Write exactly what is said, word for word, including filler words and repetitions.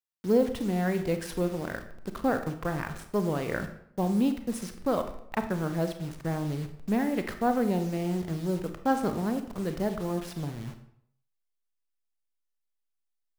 lived to marry Dick Swiveller, the clerk of brass, the lawyer, while meek Missus Quilp, after her husband's drowning, married a clever young man and lived a pleasant life on the dead dwarf's money.